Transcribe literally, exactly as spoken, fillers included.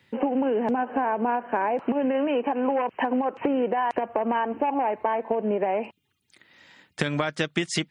ทุกมือมาค้ามาขายมือนึงนี่คันรวมทั้งหมดสี่ด้านกับประมาณสองร้อยปลายคนนี่ได้ถึงว่าจะปิดสิบ